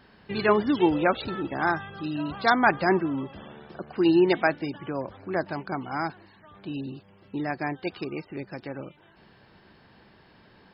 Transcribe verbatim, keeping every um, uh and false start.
ပြည်ထောင်စုကိုရောက်ရှိနေတာဒီကျားမတန်းတူအခွင့်အရေးနဲ့ပတ်သက်ပြီးတော့ကုလသမဂ္ဂမှာဒီညီလာခံတက်ခဲ့တယ်ဆိုတဲ့အခါကျတော့